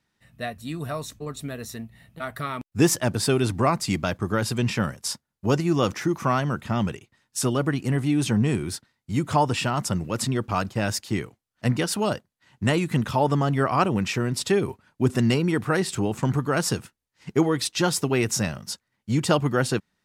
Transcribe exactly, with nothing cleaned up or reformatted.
That's u health sports medicine dot com. This episode is brought to you by Progressive Insurance. Whether you love true crime or comedy, celebrity interviews or news, you call the shots on what's in your podcast queue. And guess what? Now you can call them on your auto insurance too with the Name Your Price tool from Progressive. It works just the way it sounds. You tell Progressive,